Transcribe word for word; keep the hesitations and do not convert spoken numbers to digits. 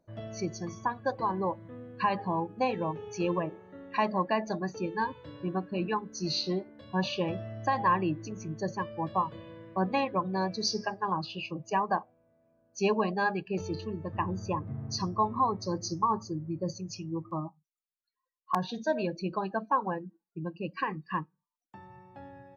写成三个段落，开头、内容、结尾。开头该怎么写呢？你们可以用几时和谁在哪里进行这项活动，而内容呢，就是刚刚老师所教的。结尾呢，你可以写出你的感想，成功后折纸帽子，你的心情如何？老师这里有提供一个范文，你们可以看一看。